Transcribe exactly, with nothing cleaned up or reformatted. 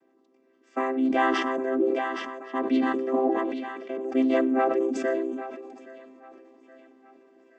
Farida Harunda, Habib William Robinson.